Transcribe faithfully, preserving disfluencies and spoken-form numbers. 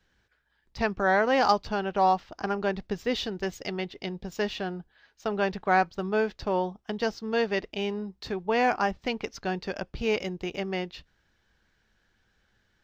Temporarily, I'll turn it off, and I'm going to position this image in position. So I'm going to grab the Move tool and just move it in to where I think it's going to appear in the image.